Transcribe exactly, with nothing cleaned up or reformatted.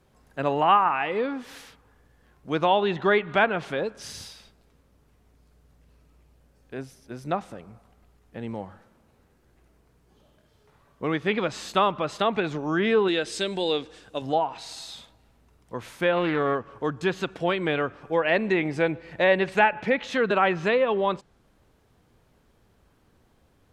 and alive with all these great benefits is, is nothing anymore. When we think of a stump, a stump is really a symbol of, of loss or failure or, or disappointment or, or endings. And, and it's that picture that Isaiah wants